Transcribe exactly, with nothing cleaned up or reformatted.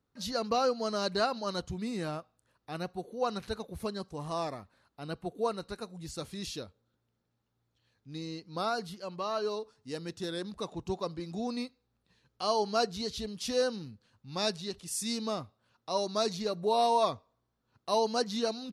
Maji ambayo mwanadamu anatumia anapokuwa anataka kufanya tahara, anapokuwa anataka kujisafisha, ni maji ambayo yameteremka kutoka mbinguni, au maji ya chemchem, maji ya kisima, au maji ya bwawa, au maji ya mto.